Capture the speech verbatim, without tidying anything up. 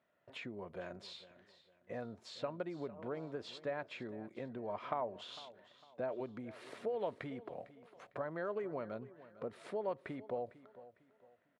statue events, and somebody would bring the statue into a house that would be full of people, primarily women, but full of people,